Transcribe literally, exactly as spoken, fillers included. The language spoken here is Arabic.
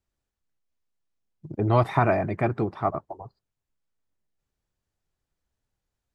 ان هو اتحرق يعني كارته واتحرق خلاص.